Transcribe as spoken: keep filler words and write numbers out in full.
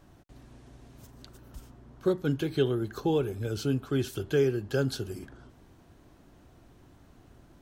Perpendicular recording has increased the data density